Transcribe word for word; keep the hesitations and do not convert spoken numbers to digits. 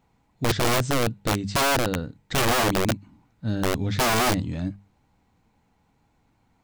我是来自北京的赵耀林，呃，我是一名演员。